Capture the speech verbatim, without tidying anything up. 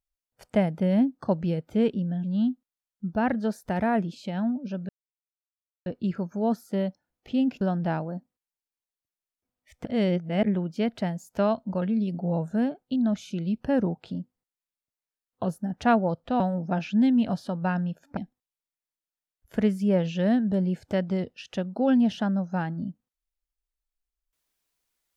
Wtedy kobiety i mężczyźni bardzo starali się, żeby ich włosy pięknie wyglądały. Wtedy ludzie często golili głowy i nosili peruki. Oznaczało to ważnymi osobami w państwie. Fryzjerzy byli wtedy szczególnie szanowani.